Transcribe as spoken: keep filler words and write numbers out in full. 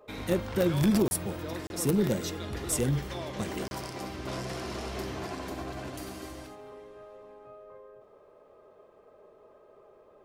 Это Вивоспорт. Всем удачи, всем побед!